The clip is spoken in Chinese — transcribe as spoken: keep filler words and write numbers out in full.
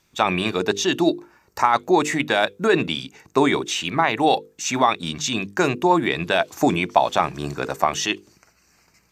让名额的制度，他过去的论理都有其脉络，希望引进更多元的妇女保障名额的方式。